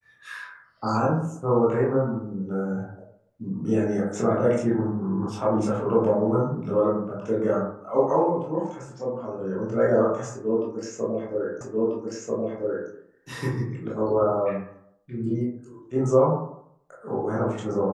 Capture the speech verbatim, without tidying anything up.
عارف هو دايما يعني سمعتها كتير من من اصحابي اللي سافروا اوروبا عموما، اللي هو لما بترجع او اول ما بتروح تحس بصدمه حضاريه، وانت راجع بقى تحس برضه بنفس الصدمه الحضاريه، بنفس الصدمه الحضاريه اللي هو في في نظام وهنا مفيش نظام.